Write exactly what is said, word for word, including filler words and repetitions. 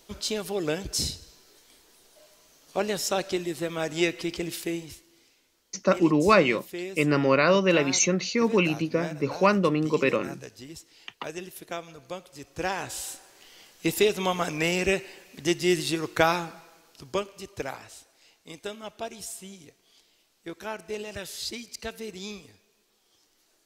não tinha volante. Olha só aquele Zé Maria, o que que ele fez. Uruguayo, enamorado de la visión geopolítica de Juan Domingo Perón. Mas ele ficava no banco de trás e fez uma maneira de dirigir o carro do banco de trás. Então não aparecia. E o carro dele era cheio de caveirinha.